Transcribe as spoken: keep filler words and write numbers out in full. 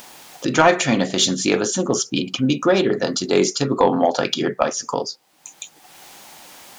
The drivetrain efficiency of a single speed can be greater than today's typical multi-geared bicycles.